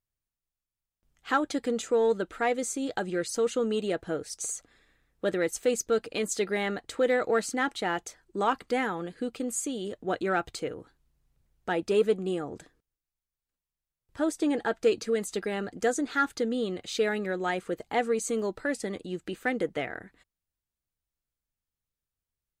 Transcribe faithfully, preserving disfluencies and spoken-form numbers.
How to control the privacy of your social media posts. Whether it's Facebook, Instagram, Twitter, or Snapchat, lock down who can see what you're up to. By David Neild. Posting an update to Instagram doesn't have to mean sharing your life with every single person you've befriended there.